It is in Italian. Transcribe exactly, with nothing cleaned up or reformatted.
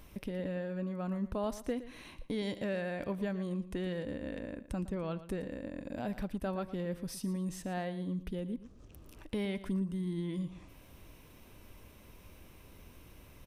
che venivano imposte e eh, ovviamente eh, tante volte eh, capitava che fossimo in sei in piedi e quindi